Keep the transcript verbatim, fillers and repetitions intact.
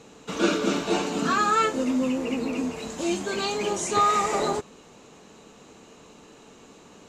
I the moon is the name of the song.